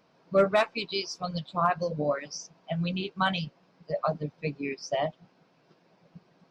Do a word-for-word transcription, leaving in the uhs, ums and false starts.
We're refugees from the tribal wars, and we need money, the other figure said.